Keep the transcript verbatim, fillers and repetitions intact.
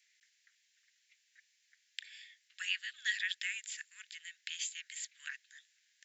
Боевым награждается орденом Песня бесплатно.